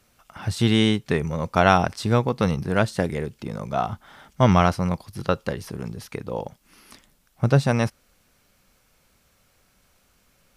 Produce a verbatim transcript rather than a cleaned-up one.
走りというものから違うことにずらしてあげるっていうのが、まあ、マラソンのコツだったりするんですけど、私はね